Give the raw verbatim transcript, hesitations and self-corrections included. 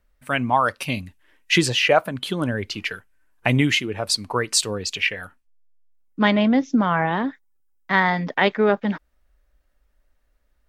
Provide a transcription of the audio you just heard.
friend Mara King. She's a chef and culinary teacher. I knew she would have some great stories to share. My name is Mara, and I grew up in